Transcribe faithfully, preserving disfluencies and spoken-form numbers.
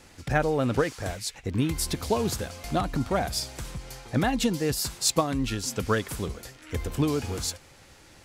The pedal and the brake pads, it needs to close them, not compress. Imagine this sponge is the brake fluid. If the fluid was